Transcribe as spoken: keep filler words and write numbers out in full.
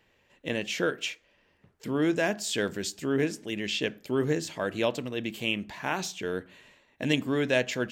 in a church. Through that service, through his leadership, through his heart, he ultimately became pastor and then grew that church